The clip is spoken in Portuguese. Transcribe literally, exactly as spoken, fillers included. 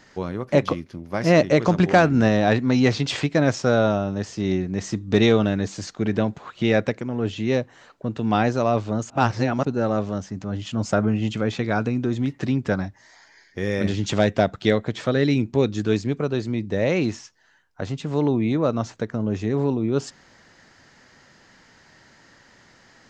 Pô, eu É, co- acredito. Vai é, sair é coisa boa complicado, aí. né? A- E a gente fica nessa, nesse, nesse breu, né? Nessa escuridão, porque a tecnologia, quanto mais ela avança, mais rápido ela avança. Então a gente não sabe onde a gente vai chegar daí em dois mil e trinta, né? Onde a É, gente vai estar. Porque é o que eu te falei ali, pô, de dois mil para dois mil e dez, a gente evoluiu, a nossa tecnologia evoluiu assim,